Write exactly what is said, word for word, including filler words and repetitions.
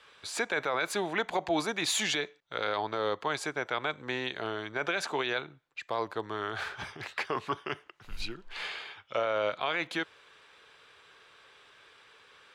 site Internet. Si vous voulez proposer des sujets, euh, on n'a pas un site Internet, mais une adresse courriel. Je parle comme un, comme un vieux. Euh, en récup.